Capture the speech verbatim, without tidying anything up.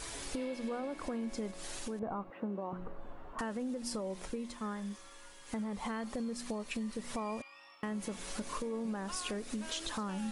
He was well acquainted with the auction block, having been sold three times, and had had the misfortune to fall in the hands of a cruel master each time.